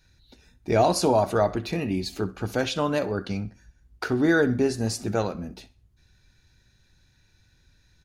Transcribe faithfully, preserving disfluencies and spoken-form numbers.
They also offer opportunities for professional networking, career and business development.